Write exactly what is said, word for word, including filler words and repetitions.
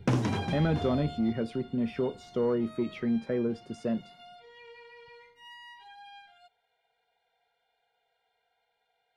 Emma Donoghue has written a short story featuring Taylor's descent.